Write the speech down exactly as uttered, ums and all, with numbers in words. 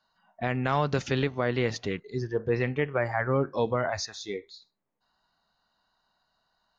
And now the Philip Wylie estate is represented by Harold Ober Associates.